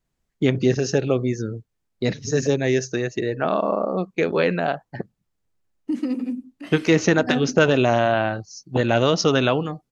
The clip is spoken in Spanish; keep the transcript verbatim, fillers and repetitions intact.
y empieza a hacer lo mismo. Y en esa escena yo estoy así de, no, qué buena. ¿Tú qué escena te No, gusta de las de la dos o de la uno?